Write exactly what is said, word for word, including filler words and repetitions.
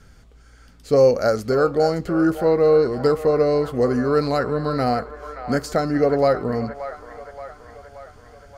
So as they're going through your photo, their photos, whether you're in Lightroom or not, next time you go to Lightroom,